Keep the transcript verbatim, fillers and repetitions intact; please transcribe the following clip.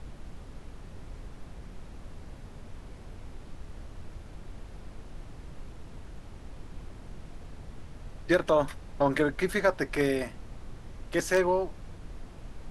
Cierto, aunque aquí fíjate que, que ese ego